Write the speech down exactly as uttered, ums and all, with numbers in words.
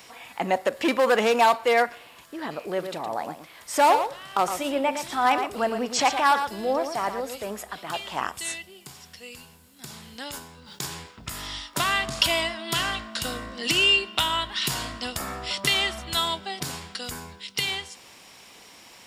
and met the people that hang out there. You haven't lived, darling. So, I'll see you next time when we check out more fabulous things about cats.